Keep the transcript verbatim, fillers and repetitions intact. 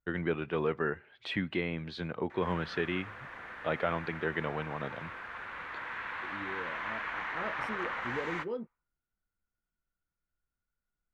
they're going to be able to deliver two games in Oklahoma City, like, I don't think they're going to win one of them. Yeah, I, I, I see, yeah, they won